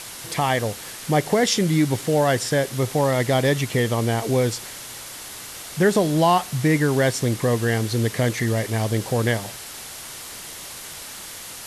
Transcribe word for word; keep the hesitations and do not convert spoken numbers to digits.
title. My question to you before I said before I got educated on that was, there's a lot bigger wrestling programs in the country right now than Cornell.